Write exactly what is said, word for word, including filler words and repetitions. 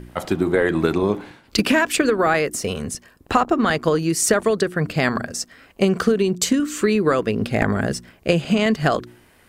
have to do very little. To capture the riot scenes, Papa Michael used several different cameras, including two free-roaming cameras, a handheld